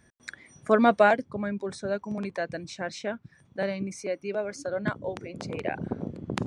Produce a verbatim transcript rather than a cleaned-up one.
Forma part, com a impulsor de comunitat en xarxa, de la iniciativa Barcelona Open Chair.